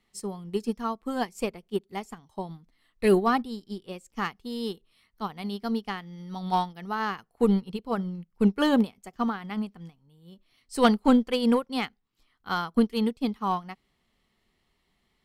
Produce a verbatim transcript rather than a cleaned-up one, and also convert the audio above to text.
กระทรวงดิจิทัลเพื่อเศรษฐกิจและสังคมหรือว่า ดี อี เอส ค่ะที่ก่อนหน้านี้ก็มีการมองๆกันว่าคุณอิทธิพลคุณปลื้มเนี่ยจะเข้ามานั่งในตำแหน่งนี้ส่วนคุณตรีนุชเนี่ยคุณตรีนุชเทียนทองนะ